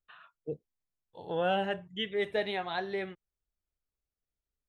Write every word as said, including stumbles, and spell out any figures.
وهتجيب ايه تاني يا معلم؟